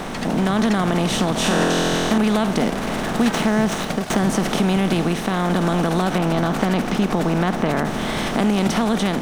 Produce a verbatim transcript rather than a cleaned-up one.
non-denominational church, and we loved it. We cherished the sense of community we found among the loving and authentic people we met there, and the intelligent